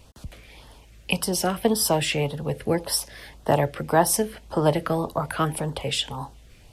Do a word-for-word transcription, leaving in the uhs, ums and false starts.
It is often associated with works that are progressive, political, or confrontational.